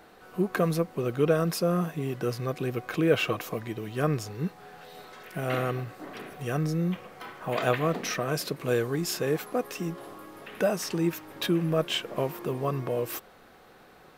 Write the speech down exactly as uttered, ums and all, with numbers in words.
Who comes up with a good answer? He does not leave a clear shot for Guido Janssen. Um, Janssen, however, tries to play a resave, but he does leave too much of the one ball.